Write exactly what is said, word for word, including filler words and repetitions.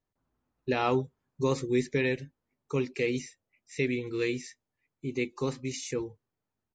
Law, Ghost Whisperer, Cold Case, Saving Grace y The Cosby Show.